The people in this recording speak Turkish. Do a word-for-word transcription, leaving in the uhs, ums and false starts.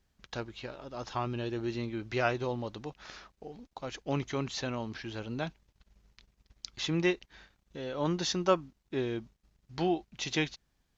Tabii ki a- tahmin edebileceğin gibi bir ayda olmadı bu. O, kaç on iki on üç sene olmuş üzerinden. Şimdi e, onun dışında e, bu çiçek